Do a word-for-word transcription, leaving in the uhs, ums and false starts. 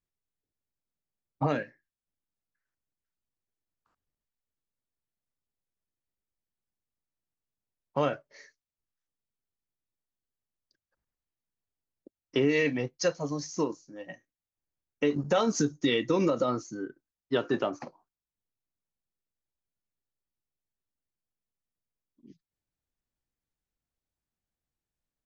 はい。はい。ええ、めっちゃ楽しそうですね。え、ダンスってどんなダンスやってたんですか？